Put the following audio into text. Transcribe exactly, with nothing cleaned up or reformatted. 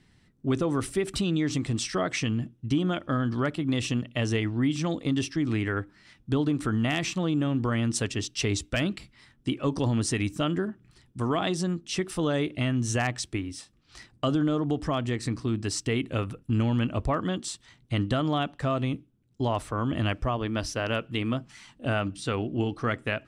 With over fifteen years in construction, DEMA earned recognition as a regional industry leader, building for nationally known brands such as Chase Bank, the Oklahoma City Thunder, Verizon, Chick-fil-A, and Zaxby's. Other notable projects include the State of Norman Apartments and Dunlap Cotting Law Firm, and I probably messed that up, DEMA, um, so we'll correct that.